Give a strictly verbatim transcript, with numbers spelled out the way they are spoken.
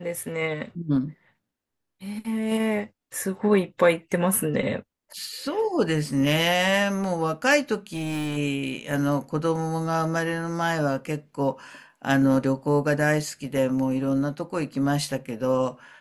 ですね。うん。ええ、すごいいっぱい行ってますね。そうですね。もう若い時、あの、子供が生まれる前は結構、あの、旅行が大好きで、もういろんなとこ行きましたけど、